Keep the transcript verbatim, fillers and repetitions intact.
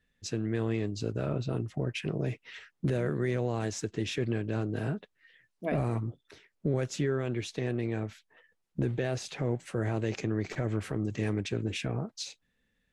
and millions of those, unfortunately, that realize that they shouldn't have done that. Right. Um, what's your understanding of the best hope for how they can recover from the damage of the shots?